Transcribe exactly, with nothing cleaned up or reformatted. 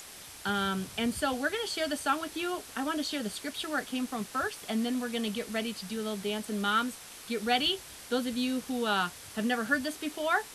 Um, and so we're going to share the song with you. I want to share the scripture where it came from first, and then we're going to get ready to do a little dance. And moms, get ready. Those of you who uh, have never heard this before,